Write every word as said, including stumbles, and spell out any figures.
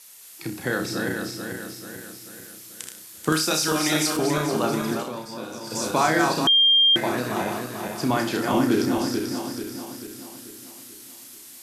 Comparison. First Thessalonians four, eleven through twelve says, aspire to quiet life, to mind your own business.